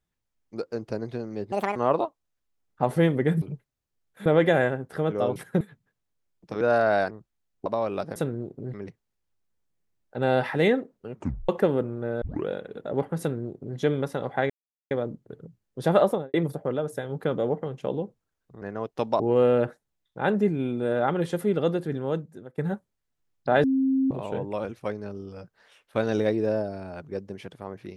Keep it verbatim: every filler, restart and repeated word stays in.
لا انت نمت من ميت النهارده. حرفيا بجد. انا باجي اتخمدت على الواد. طول. طب ده يعني بقى ولا هتعمل مثلا ايه؟ انا حاليا كنت بفكر ان اروح مثلا جيم مثلا او حاجه بعد. مش عارف اصلا ايه مفتوح ولا لا، بس يعني ممكن ابقى اروحه ان شاء الله. يعني ناوي تطبق؟ وعندي العمل الشفوي لغايه دلوقتي المواد ماكنها، فعايز اه شويه. والله الفاينل الفاينل اللي جاي ده بجد مش عارف اعمل فيه ايه.